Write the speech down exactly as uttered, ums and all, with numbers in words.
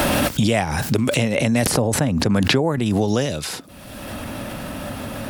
Yeah, the, and, and that's the whole thing. The majority will live.